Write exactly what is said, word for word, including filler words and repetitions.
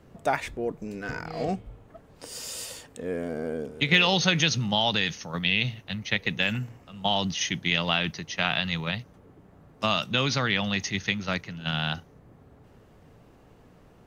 dashboard now. Uh, you can also just mod it for me and check it then. A mod should be allowed to chat anyway. But those are the only two things I can uh,